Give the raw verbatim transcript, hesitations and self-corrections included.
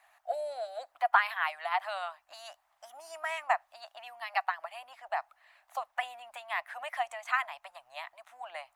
โอ้จะตายหายอยู่แล้วเธออีอีนี่แม่งแบบอีอีดีลงานกับต่างประเทศนี่คือแบบสุดตีนจริงๆอ่ะคือไม่เคยเจอชาติไหนเป็นอย่างเงี้ยนี่พูดเลย